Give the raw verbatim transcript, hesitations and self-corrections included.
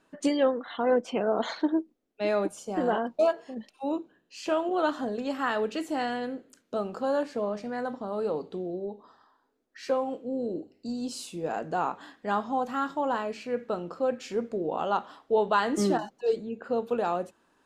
金庸好有钱哦，没有钱，是吧？我读生物的很厉害。我之前本科的时候，身边的朋友有读生物医学的，然后他后来是本科直博了。我完全嗯，对医科不了解，